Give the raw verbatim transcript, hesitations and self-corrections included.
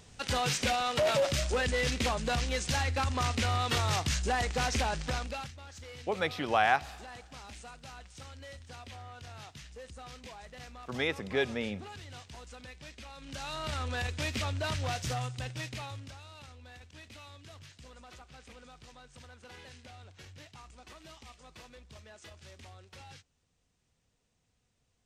Touchdown. When him come down, it's like a magnum, like a shot from God machine. What makes you laugh? For me, it's a good meme.